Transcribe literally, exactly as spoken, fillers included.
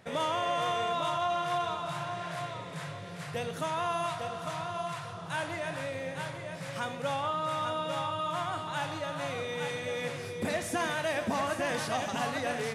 دلخواه علی علی همراه علی علی پسر پادشاه علی علی